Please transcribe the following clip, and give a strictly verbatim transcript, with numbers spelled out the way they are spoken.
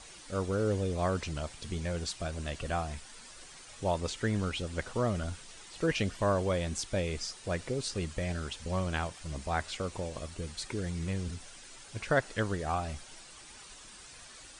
are rarely large enough to be noticed by the naked eye, while the streamers of the corona, stretching far away in space like ghostly banners blown out from the black circle of the obscuring moon, attract every eye.